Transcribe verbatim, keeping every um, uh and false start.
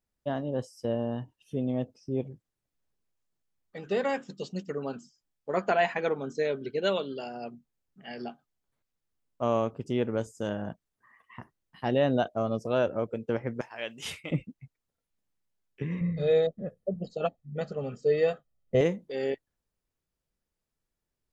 يعني بس آه، في انميات كتير. انت ايه رايك في التصنيف الرومانسي؟ اتفرجت على اي حاجه رومانسيه قبل كده ولا يعني لا؟ اه كتير بس آه، ح- حاليا لا، وانا صغير اه كنت بحب الحاجات دي. أه بحب الصراحه الافلام الرومانسيه. ايه؟ أه